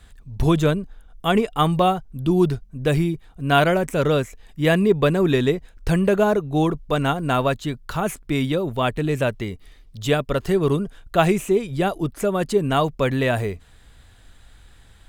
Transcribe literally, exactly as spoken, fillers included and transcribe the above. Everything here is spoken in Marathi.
भोजन आणि आंबा, दूध, दही, नारळाचा रस यांनी बनवलेले थंडगार गोड पना नावाचे खास पेय वाटले जाते, ज्या प्रथेवरून काहीसे या उत्सवाचे नाव पडले आहे.